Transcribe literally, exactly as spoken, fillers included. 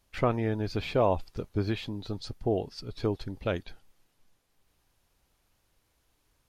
Trunnion is a shaft that positions and supports a tilting plate.